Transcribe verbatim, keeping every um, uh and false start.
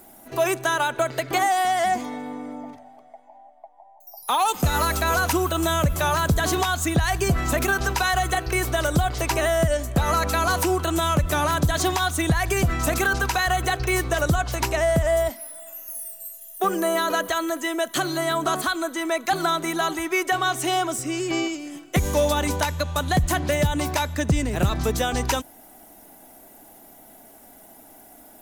कोई तारा टुट के आओ काला काला सूट नाल काला चश्मा सी लाएगी सिगरत पैरे जट्टी दिल लुट के काला काला सूट नाल काला चश्मा सी लाएगी सिगरत पैरे जट्टी दिल लुट के पुन्निया दा चन्न जिवें थल्ले आउंदा सन जिवें गल्लां दी लाली भी जमा सेम सी इक्को वारी तक पल्ले छड्डिया नी कख जी ने रब जाने